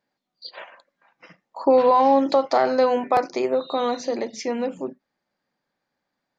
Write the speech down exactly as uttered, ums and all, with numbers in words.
Jugó un total de un partido con la selección de fútbol de Argentina.